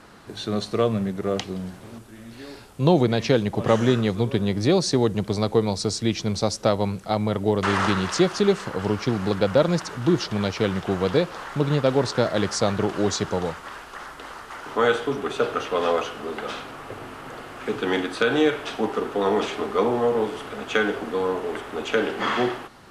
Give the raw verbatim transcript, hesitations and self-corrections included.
с иностранными гражданами. Новый начальник управления внутренних дел сегодня познакомился с личным составом, а мэр города Евгений Тефтелев вручил благодарность бывшему начальнику УВД Магнитогорска Александру Осипову. Моя служба вся прошла на ваших глазах. Это милиционер, оперуполномоченный уголовного розыска, начальник уголовного розыска, начальник УГУП.